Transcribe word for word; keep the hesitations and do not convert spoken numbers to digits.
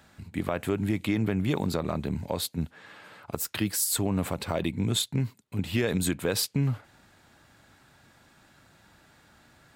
Wie weit würden wir gehen, wenn wir unser Land im Osten als Kriegszone verteidigen müssten und hier im Südwesten